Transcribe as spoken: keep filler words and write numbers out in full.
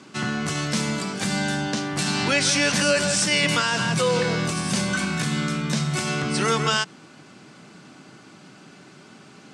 Wish you could see my thoughts through my